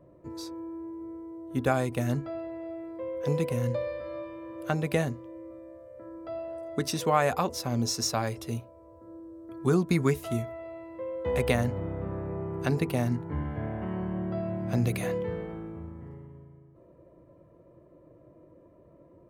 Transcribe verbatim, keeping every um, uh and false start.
You die again, and again, and again. Which is why Alzheimer's Society will be with you again, and again, and again.